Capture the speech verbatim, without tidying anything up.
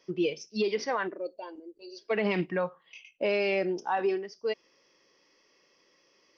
diez y ellos se van rotando. Entonces, por ejemplo, eh, había una escudería